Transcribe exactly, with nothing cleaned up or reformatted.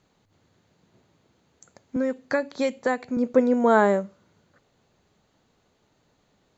ну и как я так не понимаю